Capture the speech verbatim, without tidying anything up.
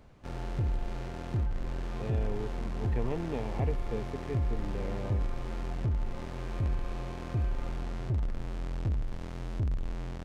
آه، و- وكمان عارف فكرة ال